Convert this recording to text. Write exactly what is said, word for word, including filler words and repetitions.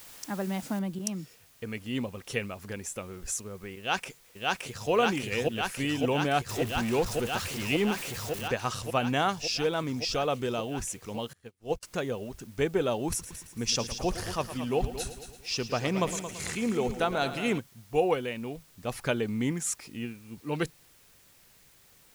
אבל מאיפה הם מגיעים? הם מגיעים, אבל כן, מאפגניסטן ובסוריה ועיראק, רק ככל הנראה, לפי לא מעט עדויות ותחקירים, בהכוונה של הממשל הבלרוסי. כלומר, חברות תיירות בבלרוס משווקות חבילות שבהן מבטיחים לאותם מהגרים, בואו אלינו, דווקא למינסק, עיר לא